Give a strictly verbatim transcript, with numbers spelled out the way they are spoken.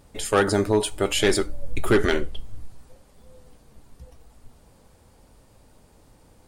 for example, to purchase equipment.